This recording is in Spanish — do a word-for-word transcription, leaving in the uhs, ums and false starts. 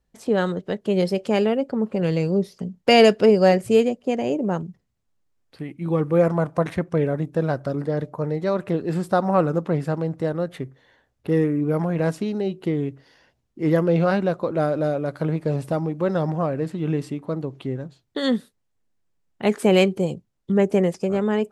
Sí, vamos, porque yo sé que a Lore como que no le gustan. Pero pues igual si ella quiere ir, vamos. Sí, igual voy a armar parche para ir ahorita en la tarde a ver con ella, porque eso estábamos hablando precisamente anoche, que íbamos a ir a cine y que ella me dijo, ay, la, co- la, la, la calificación está muy buena, vamos a ver eso. Yo le dije, sí, cuando quieras. Mm, excelente. Me tienes que Ah, llamar y